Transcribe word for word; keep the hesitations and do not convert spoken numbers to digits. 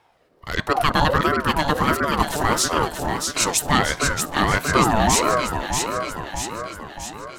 Είπε κατάλαβε την εκφράση. Σωστά, σωστά.